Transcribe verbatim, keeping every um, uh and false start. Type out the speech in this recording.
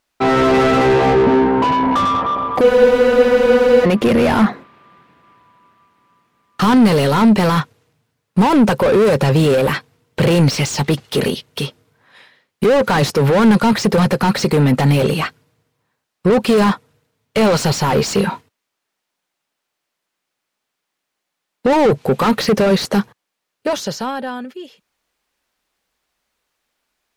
Kirjaa. Hannele Lampela, montako yötä vielä, prinsessa Pikkiriikki. Julkaistu vuonna kaksituhattakaksikymmentäneljä. Lukija Elsa Saisio. Luukku kaksitoista, jossa saadaan vihdoin.